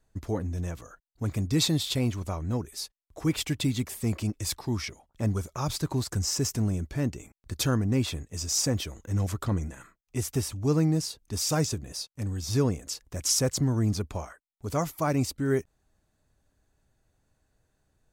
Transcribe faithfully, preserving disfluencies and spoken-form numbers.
important than ever. When conditions change without notice, quick strategic thinking is crucial. And with obstacles consistently impending, determination is essential in overcoming them. It's this willingness, decisiveness, and resilience that sets Marines apart. With our fighting spirit,